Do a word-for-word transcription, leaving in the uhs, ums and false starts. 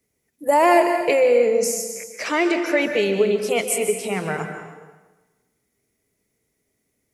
That is kind of creepy when you can't see the camera.